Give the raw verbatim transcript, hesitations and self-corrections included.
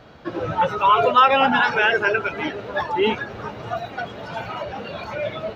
अस्पताल तो ला मेरा पैर ठीक